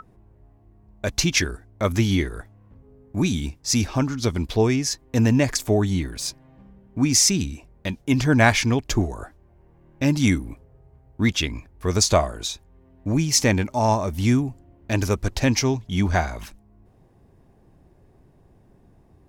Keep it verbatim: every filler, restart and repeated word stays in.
A Teacher of the Year. We see hundreds of employees in the next four years. We see an international tour. And you, reaching for the stars. We stand in awe of you and the potential you have.